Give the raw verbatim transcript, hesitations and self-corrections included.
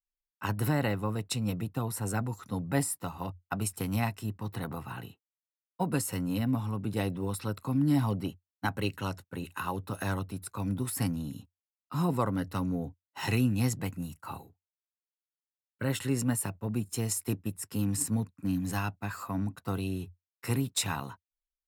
A dvere vo väčšine bytov sa zabuchnú bez toho, aby ste nejaký potrebovali. Obesenie mohlo byť aj dôsledkom nehody, napríklad pri autoerotickom dusení. Hovorme tomu hry nezbedníkov. Prešli sme sa po byte s typickým smutným zápachom, ktorý kričal